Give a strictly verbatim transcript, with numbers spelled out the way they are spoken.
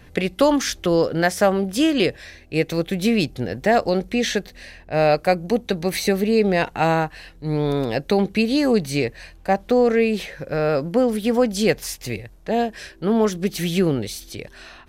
При том, что на самом деле, и это вот удивительно, да, он пишет э, как будто бы все время о, э, о том периоде, который э, был в его детстве, да, ну, может быть, в юности.